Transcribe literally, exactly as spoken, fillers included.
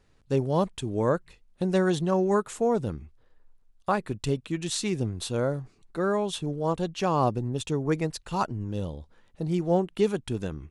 They want to work, and there is no work for them. I could take you to see them, sir. Girls who want a job in Mister Wiggin's cotton mill, and he won't give it to them.